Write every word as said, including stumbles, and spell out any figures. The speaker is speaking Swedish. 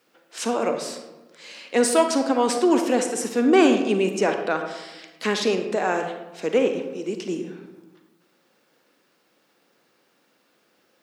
för oss. En sak som kan vara en stor frestelse för mig i mitt hjärta kanske inte är för dig i ditt liv.